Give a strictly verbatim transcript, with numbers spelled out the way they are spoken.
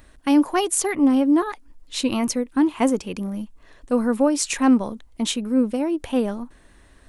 "I am quite certain I have not," she answered unhesitatingly, though her voice trembled and she grew very pale.